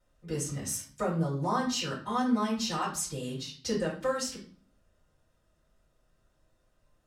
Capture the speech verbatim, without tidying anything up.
business. From the launch your online shop stage to the first